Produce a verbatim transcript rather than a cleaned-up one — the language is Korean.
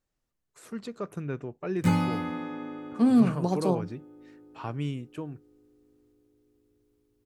술집 같은 데도 빨리 닫고 음, 뭐라 뭐라 맞아. 그러지? 밤이 좀